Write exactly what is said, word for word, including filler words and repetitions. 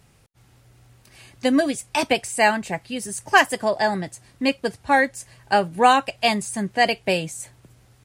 The movie's epic soundtrack uses classical elements mixed with parts of rock and synthetic bass.